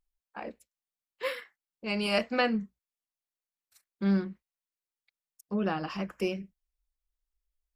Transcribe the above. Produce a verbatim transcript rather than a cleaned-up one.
عادي. يعني اتمنى. امم قول على حاجتين.